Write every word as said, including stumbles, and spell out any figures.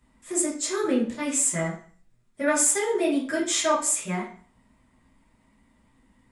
This is a charming place, sir. There are so many good shops here.